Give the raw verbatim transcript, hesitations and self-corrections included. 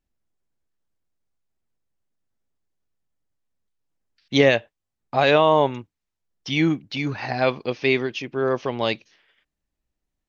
Yeah. I um do you do you have a favorite superhero from like